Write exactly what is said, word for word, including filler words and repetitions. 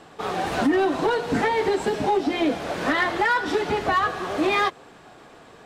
Le retrait de ce projet, un large débat et un